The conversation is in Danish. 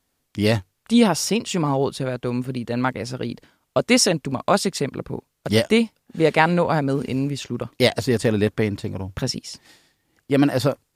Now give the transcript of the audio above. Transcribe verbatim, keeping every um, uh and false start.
Ja. De har sindssygt meget råd til at være dumme, fordi Danmark er så rigt. Og det sendte du mig også eksempler på. Og ja. Det vil jeg gerne nå at have med, inden vi slutter. Ja, altså jeg taler letbane, tænker du? Præcis. Jamen altså,